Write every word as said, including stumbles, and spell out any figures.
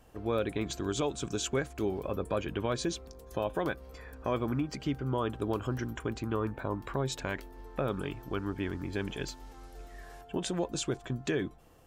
a word against the results of the Swift or other budget devices, far from it. However, we need to keep in mind the one hundred and twenty-nine pound price tag firmly when reviewing these images. So on to what the Swift can do.